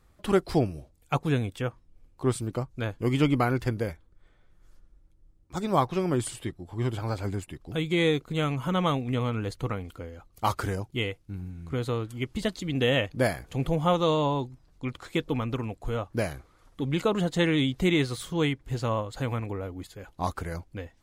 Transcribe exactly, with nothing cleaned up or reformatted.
토레 쿠오모. 압구정에 있죠. 그렇습니까? 네. 여기저기 많을 텐데. 하긴 뭐 압구정에만 있을 수도 있고 거기서도 장사 잘 될 수도 있고. 아, 이게 그냥 하나만 운영하는 레스토랑일 거예요. 아 그래요? 예. 음. 그래서 이게 피자집인데 네. 정통 화덕을 크게 또 만들어 놓고요. 네. 또 밀가루 자체를 이태리에서 수입해서 사용하는 걸로 알고 있어요. 아 그래요? 네.